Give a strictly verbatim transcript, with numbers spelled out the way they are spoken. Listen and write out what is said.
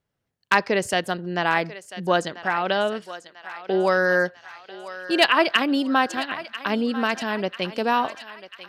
I could have said something that I, I wasn't proud of, or, you know, I, I need my time. I need my time to think about